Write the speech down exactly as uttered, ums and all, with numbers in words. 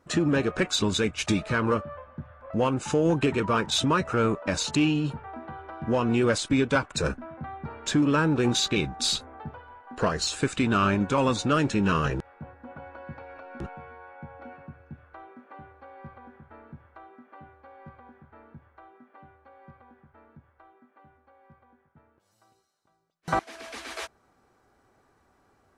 two megapixels H D camera, one four gigabyte micro S D, one U S B adapter, two landing skids. Price fifty-nine ninety-nine.